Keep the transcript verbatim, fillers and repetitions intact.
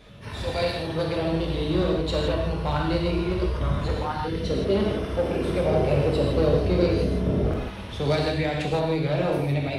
So guys दूध वगैरह हमने ले लिया और चल रहे हैं पान लेने के लिए, तो यहाँ से पान लेने चलते हैं और फिर उसके बाद घर पे चलते हैं। Okay guys. सो गाइस अभी आ चुका हूँ मैं घर और मैंने बाइक